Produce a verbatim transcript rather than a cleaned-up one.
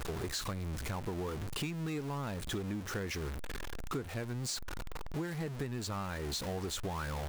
exclaimed Cowperwood, keenly alive to a new treasure. Good heavens! Where had been his eyes all this while?